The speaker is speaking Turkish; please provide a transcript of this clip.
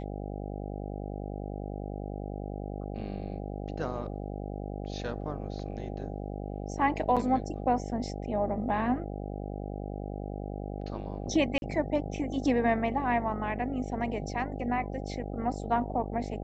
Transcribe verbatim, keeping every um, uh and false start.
Hmm, bir daha şey yapar mısın? Neydi? Sanki ozmotik basınç diyorum ben. Tamam. Kedi, köpek, tilki gibi memeli hayvanlardan insana geçen, genellikle çırpınma, sudan korkma şekli